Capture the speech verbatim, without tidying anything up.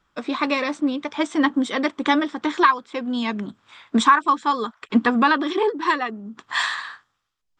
في حاجة رسمي انت تحس انك مش قادر تكمل فتخلع وتسيبني يا ابني. مش عارفة اوصل لك، انت في بلد غير البلد.